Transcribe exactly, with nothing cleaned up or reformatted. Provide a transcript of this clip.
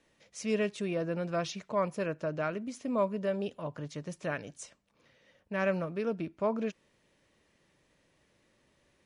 Sviraću jedan od vaših koncerata, da li biste mogli da mi okrećete stranice? Naravno, bilo bi pogrešno